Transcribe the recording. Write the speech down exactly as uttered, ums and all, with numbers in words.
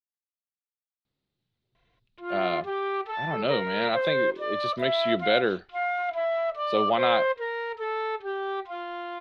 Uh, I don't know, man. I think it, it just makes you better. So why not